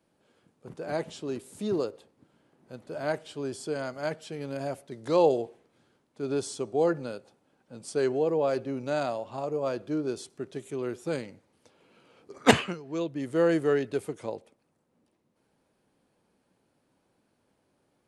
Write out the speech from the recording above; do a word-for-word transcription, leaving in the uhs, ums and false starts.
But to actually feel it and to actually say, I'm actually going to have to go to this subordinate and say, what do I do now? How do I do this particular thing? Will be very, very difficult.